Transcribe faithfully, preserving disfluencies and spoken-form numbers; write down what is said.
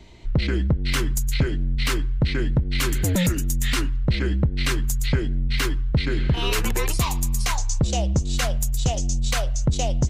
Shake, shake, shake, shake, shake, shake, shake, shake, shake, shake, shake, shake, shake. Everybody shake, shake, shake, shake, shake, shake.